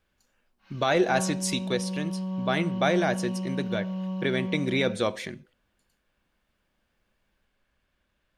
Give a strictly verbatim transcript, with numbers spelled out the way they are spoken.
Bile acid sequestrants bind bile acids in the gut, preventing reabsorption.